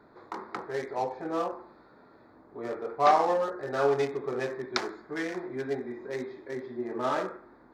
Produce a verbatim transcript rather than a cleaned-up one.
Take optional. We have the power, and now we need to connect it to the screen using this H D M I.